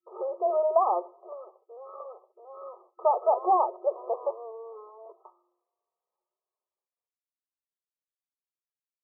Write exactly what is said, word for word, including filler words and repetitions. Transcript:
You see really loud? Quack, quack, quack.